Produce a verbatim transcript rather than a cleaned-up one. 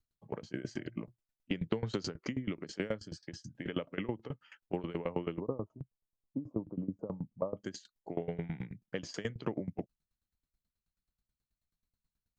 por así decirlo. Y entonces aquí lo que se hace es que se tira la pelota por debajo del brazo y se utilizan bates con el centro un poco